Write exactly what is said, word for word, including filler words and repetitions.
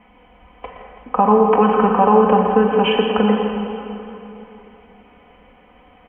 Корова, польская корова танцует с ошибками.